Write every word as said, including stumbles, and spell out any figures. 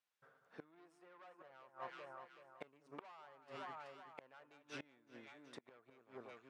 who is there right now, and he's blind, and I need you to go heal him.